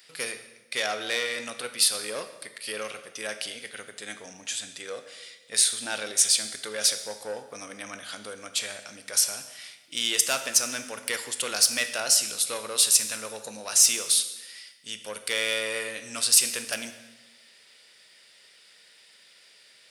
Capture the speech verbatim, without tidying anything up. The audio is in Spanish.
que, que hablé en otro episodio, que quiero repetir aquí, que creo que tiene como mucho sentido. Es una realización que tuve hace poco cuando venía manejando de noche a, a mi casa y estaba pensando en por qué justo las metas y los logros se sienten luego como vacíos y por qué no se sienten tan